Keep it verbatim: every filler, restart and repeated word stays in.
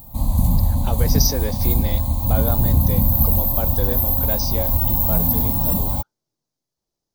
A veces se define vagamente como parte democracia y parte dictadura.